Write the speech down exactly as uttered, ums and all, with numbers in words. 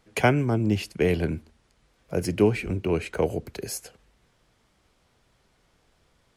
kann man nicht wählen, weil sie durch und durch korrupt ist.